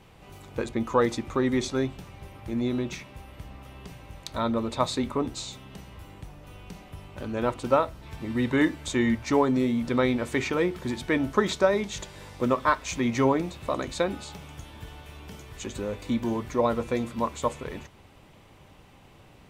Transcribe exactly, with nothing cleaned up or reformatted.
that's been created previously in the image and on the task sequence. And then after that, we reboot to join the domain officially, because it's been pre-staged but not actually joined, if that makes sense. It's just a keyboard driver thing for Microsoft.